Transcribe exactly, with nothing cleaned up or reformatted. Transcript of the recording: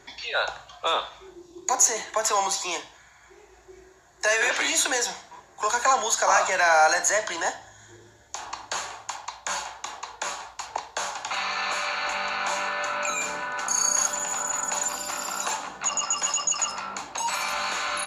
Aqui, ó. Ah. Pode ser, pode ser uma musiquinha. Tá, eu ia pedir isso mesmo. Colocar aquela música lá que era Led Zeppelin, né?